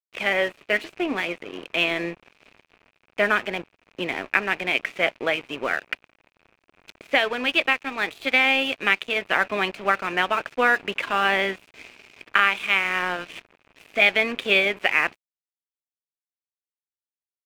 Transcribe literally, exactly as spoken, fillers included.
because they're just being lazy, and they're not going to, you know, I'm not going to accept lazy work. So when we get back from lunch today, my kids are going to work on mailbox work because I have seven kids absent